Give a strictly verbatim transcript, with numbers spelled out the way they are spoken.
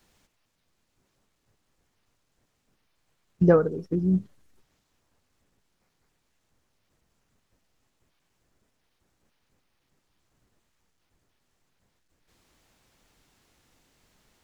La verdad es que sí.